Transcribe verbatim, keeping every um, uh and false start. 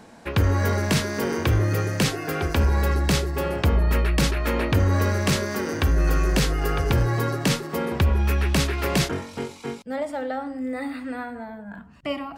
No les he hablado nada, nada, nada, nada. Pero